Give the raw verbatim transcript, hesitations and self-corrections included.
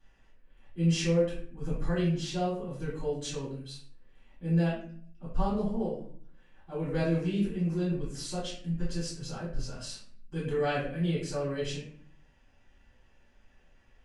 In short, with a parting shove of their cold shoulders, and that, upon the whole, I would rather leave England with such impetus as I possess than derive any acceleration